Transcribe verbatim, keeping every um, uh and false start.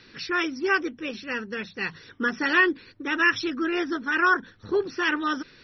شاید زیاد پیشرفت داشته. مثلا در بخش گریز و فرار خوب سرباز